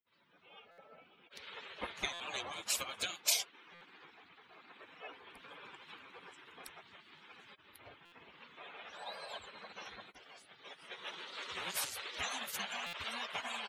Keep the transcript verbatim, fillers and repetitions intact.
He only works for the Dutch. This is beautiful.